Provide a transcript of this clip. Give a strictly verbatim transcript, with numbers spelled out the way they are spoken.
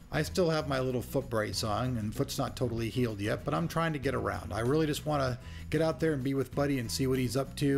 I still have my little foot brace on, and foot's not totally healed yet, but I'm trying to get around. I really just want to get out there and be with Buddy and see what he's up to.